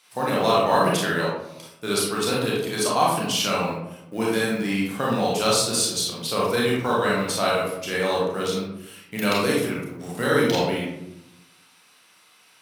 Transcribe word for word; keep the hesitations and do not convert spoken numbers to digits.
According to a lot of our material that is presented, is often shown within the criminal justice system. So if they do program inside of jail or prison, you know, they could very well be